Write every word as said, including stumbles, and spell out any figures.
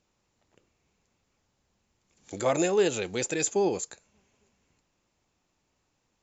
горные лыжи быстрый спуск